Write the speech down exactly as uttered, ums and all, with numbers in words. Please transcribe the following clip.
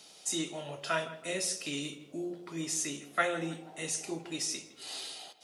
Say one more time. Est-ce que vous pressé? Finally, est-ce que vous pressé?